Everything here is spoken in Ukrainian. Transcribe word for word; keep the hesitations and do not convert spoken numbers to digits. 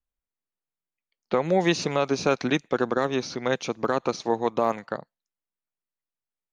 Тому вісімнадесять літ перебрав Єсимеч од брата свого Данка.